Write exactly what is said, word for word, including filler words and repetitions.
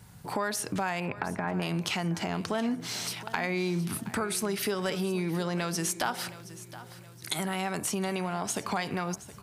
course by a guy named Ken Tamplin. I personally feel that he really knows his stuff, and I haven't seen anyone else that quite knows